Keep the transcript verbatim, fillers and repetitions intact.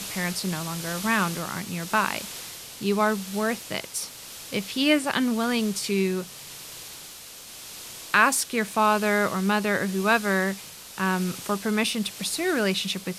parents are no longer around or aren't nearby. You are worth it. If he is unwilling to ask your father or mother or whoever um, for permission to pursue a relationship with